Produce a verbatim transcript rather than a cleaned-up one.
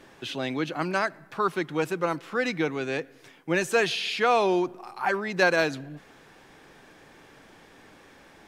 English language. I'm not perfect with it, but I'm pretty good with it. When it says show, I read that as